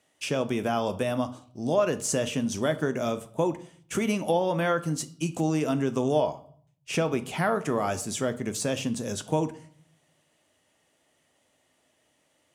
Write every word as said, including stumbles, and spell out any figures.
Shelby of Alabama lauded Sessions' record of, quote, treating all Americans equally under the law. Shelby characterized this record of Sessions as, quote,